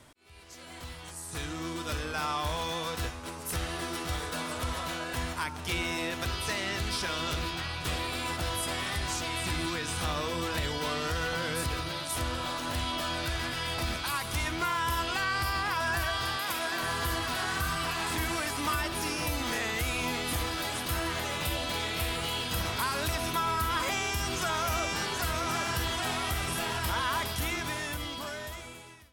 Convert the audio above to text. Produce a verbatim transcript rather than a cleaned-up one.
To the Lord, to the Lord, I give attention, give attention to His holy word. To holy word. I give my life to His mighty name. I lift my hands up, I give Him praise.